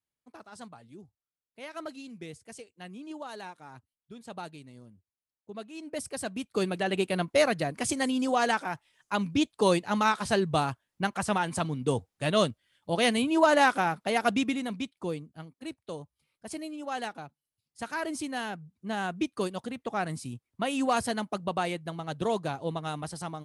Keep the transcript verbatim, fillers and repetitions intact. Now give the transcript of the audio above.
tataas ang value. Kaya ka mag-i-invest kasi naniniwala ka dun sa bagay na yun. Kung mag-i-invest ka sa Bitcoin, maglalagay ka ng pera dyan kasi naniniwala ka ang Bitcoin ang makakasalba ng kasamaan sa mundo. Ganon. O kaya naniniwala ka, kaya ka bibili ng Bitcoin, ang crypto, kasi naniniwala ka sa currency na, na Bitcoin o cryptocurrency, maiiwasan ang pagbabayad ng mga droga o mga masasamang